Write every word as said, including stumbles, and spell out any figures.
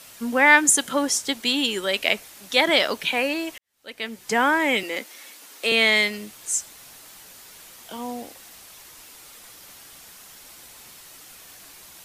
where I'm supposed to be. Like, I get it, okay? Like, I'm done. And, oh...